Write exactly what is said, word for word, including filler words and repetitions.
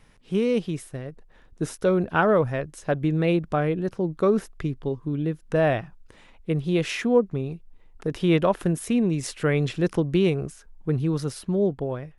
Here, he said, the stone arrowheads had been made by little ghost people who lived there, and he assured me that he had often seen these strange little beings when he was a small boy.